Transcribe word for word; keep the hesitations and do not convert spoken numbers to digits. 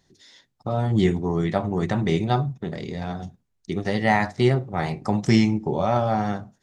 Có nhiều người, đông người tắm biển lắm, với lại ờ, chị có thể ra phía ngoài công viên của